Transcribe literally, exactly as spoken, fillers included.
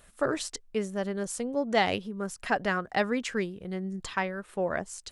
First is that in a single day he must cut down every tree in an entire forest.